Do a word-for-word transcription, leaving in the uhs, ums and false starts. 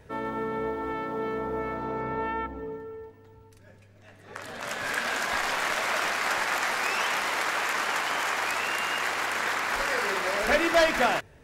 Kenny Baker.